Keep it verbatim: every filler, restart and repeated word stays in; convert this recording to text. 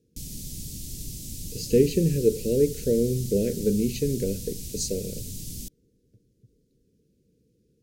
The station has a polychrome black Venetian Gothic facade.